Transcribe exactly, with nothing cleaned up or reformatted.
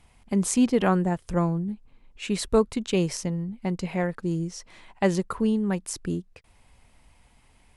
And seated on that throne, she spoke to Jason and to Heracles as a queen might speak.